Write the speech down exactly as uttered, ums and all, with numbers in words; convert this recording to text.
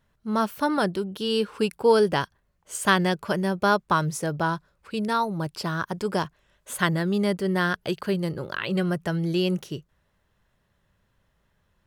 ꯃꯐꯝ ꯑꯗꯨꯒꯤ ꯍꯨꯏꯀꯣꯜꯗ ꯁꯥꯟꯅ ꯈꯣꯠꯅꯕ ꯄꯥꯝꯖꯕ ꯍꯨꯏꯅꯥꯎ ꯃꯆꯥ ꯑꯗꯨꯒ ꯁꯥꯟꯅꯃꯤꯟꯅꯗꯨꯅ ꯑꯩꯈꯣꯏꯅ ꯅꯨꯡꯉꯥꯏꯅ ꯃꯇꯝ ꯂꯦꯟꯈꯤ ꯫